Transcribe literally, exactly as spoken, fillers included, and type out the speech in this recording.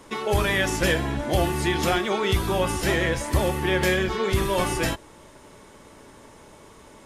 Ore se, momci žanju i kose, snoplje vežu i nose.